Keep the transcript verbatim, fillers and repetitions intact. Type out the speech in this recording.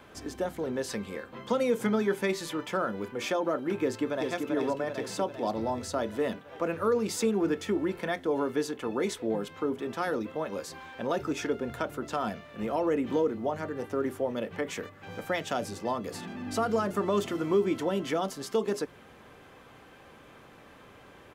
is definitely missing here. Plenty of familiar faces return, with Michelle Rodriguez given a heftier romantic subplot alongside Vin. But an early scene where the two reconnect over a visit to Race Wars proved entirely pointless, and likely should have been cut for time in the already bloated one hundred thirty-four minute picture, the franchise's longest. Sidelined for most of the movie, Dwayne Johnson still gets a